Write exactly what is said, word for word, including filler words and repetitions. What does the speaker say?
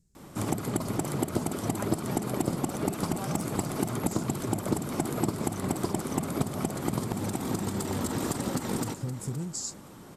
Confidence